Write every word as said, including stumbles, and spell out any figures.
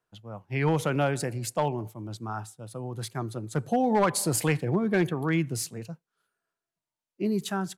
as well. He also knows that he's stolen from his master, so all this comes in. So Paul writes this letter. We're going to read this letter. Any chance